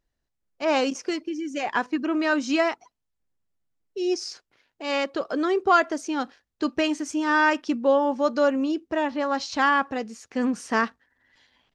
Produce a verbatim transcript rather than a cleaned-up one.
É, isso que eu quis dizer. A fibromialgia, isso. É, tu- não importa assim, ó. Tu pensa assim, ai, que bom, eu vou dormir para relaxar, para descansar.